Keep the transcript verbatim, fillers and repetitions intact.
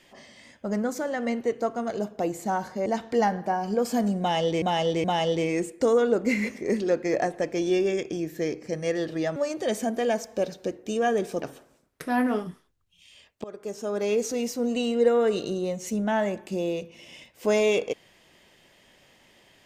Porque no solamente tocan los paisajes, las plantas, los animales, males, males, todo lo que, lo que hasta que llegue y se genere el río. Muy interesante la perspectiva del fotógrafo. Claro. Porque sobre eso hizo un libro y, y encima de que fue